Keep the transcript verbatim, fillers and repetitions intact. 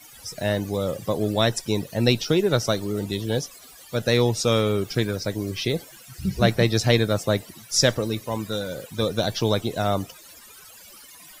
and were but were white skinned, and they treated us like we were indigenous, but they also treated us like we were shit. Like they just hated us like separately from the the, the actual like um